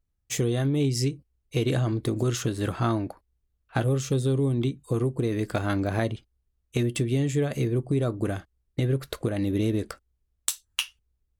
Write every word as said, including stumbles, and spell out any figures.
Enshuro y'amaizi eri aha mutwe gw'orushozi ruhango. Hariho orushozi orundi orurikureebeka hangahari. Ebicu by'enjura ebirikwiragura n'ebirikutukura nibireebeka.